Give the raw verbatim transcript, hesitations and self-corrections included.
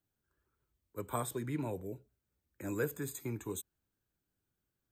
but possibly be mobile and lift this team to a